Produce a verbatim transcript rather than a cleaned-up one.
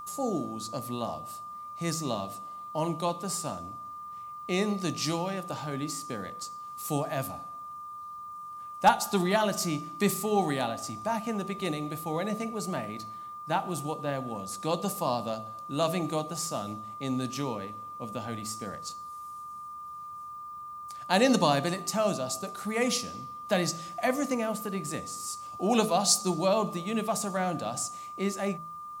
Fulls of love, his love on God the Son, in the joy of the Holy Spirit forever. That's the reality before reality. Back in the beginning, before anything was made, that was what there was. God the Father loving God the Son in the joy of the Holy Spirit. And in the Bible, it tells us that creation, that is, everything else that exists, all of us, the world, the universe around us, is a